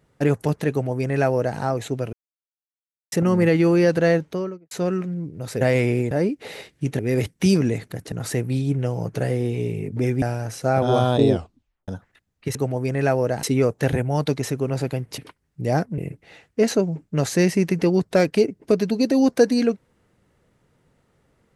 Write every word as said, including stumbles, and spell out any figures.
varios postres como bien elaborados y súper ricos. Dice, no, mira, yo voy a traer todo lo que son, no sé, trae ahí y trae bebestibles, ¿cachai? No sé, vino, trae bebidas, agua, Ah, jugo, ya. Bueno. que es como bien elaborado. Si yo, terremoto que se conoce acá en Chile, ¿ya? Eh, eso, no sé si te, te gusta, ¿qué, ponte tú, qué te gusta a ti? Lo